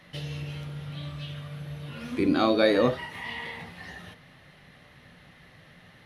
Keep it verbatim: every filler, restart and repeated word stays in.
Tinaw kayo.